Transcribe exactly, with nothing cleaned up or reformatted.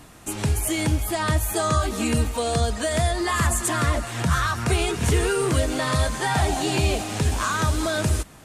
Since I saw you for the last time, I've been through another year. I must